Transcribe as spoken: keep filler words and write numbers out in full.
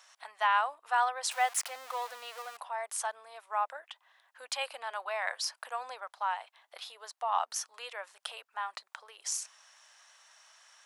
And thou, valorous redskin, golden eagle, inquired suddenly of Robert, who, taken unawares, could only reply that he was Bobs, leader of the Cape Mounted Police.